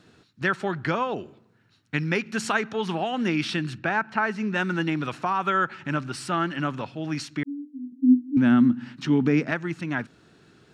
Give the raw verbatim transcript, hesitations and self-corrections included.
Therefore, go and make disciples of all nations, baptizing them in the name of the Father and of the Son and of the Holy Spirit, them to obey everything I've